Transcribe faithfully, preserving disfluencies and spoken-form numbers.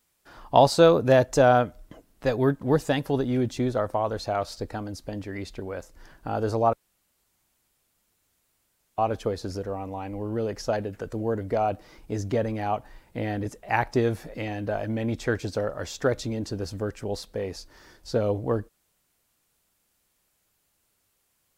Also, that uh, that we're we're thankful that you would choose our Father's house to come and spend your Easter with. Uh, there's a lot of a lot of choices that are online. We're really excited that the Word of God is getting out and it's active, and, uh, and many churches are, are stretching into this virtual space. So we're